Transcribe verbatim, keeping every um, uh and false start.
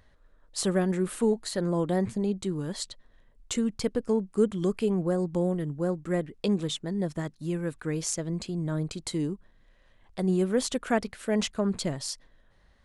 Sir Andrew Ffoulkes and Lord Anthony Dewhurst, two typical good-looking, well-born and well-bred Englishmen of that year of grace seventeen ninety-two, and the aristocratic French Comtesse,